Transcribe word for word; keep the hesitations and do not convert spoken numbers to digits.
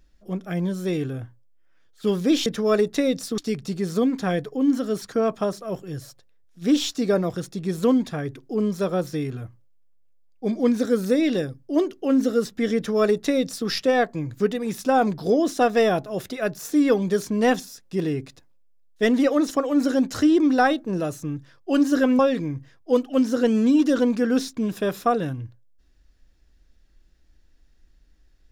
und eine Seele. So wichtig ritualitätssüchtig die Gesundheit unseres Körpers auch ist, wichtiger noch ist die Gesundheit unserer Seele. Um unsere Seele und unsere Spiritualität zu stärken, wird im Islam großer Wert auf die Erziehung des Nefs gelegt. Wenn wir uns von unseren Trieben leiten lassen, unserem folgen und unseren niederen Gelüsten verfallen,